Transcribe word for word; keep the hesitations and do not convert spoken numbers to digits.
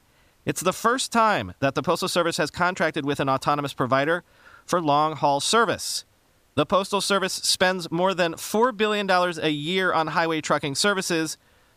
It's the first time that the Postal Service has contracted with an autonomous provider for long-haul service. The Postal Service spends more than four billion dollars a year on highway trucking services,